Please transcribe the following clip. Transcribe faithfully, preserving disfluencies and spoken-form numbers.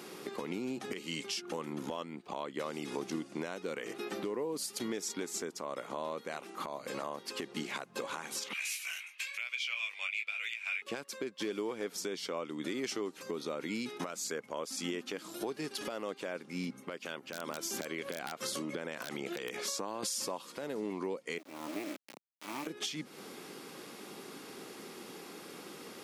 کنی به هیچ عنوان پایانی وجود نداره. درست مثل ستاره ها در کائنات که بی حد و حصر هستند. روش آرمانی برای حرکت به جلو حفظ شالوده شکرگزاری و سپاسیه که خودت بنا کردی و کم کم از طریق افزودن عمیق احساس ساختن اون رو ادامه هرچی